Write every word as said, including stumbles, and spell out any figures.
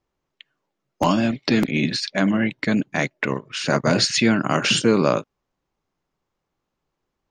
One of them is American actor Sebastian Arcela.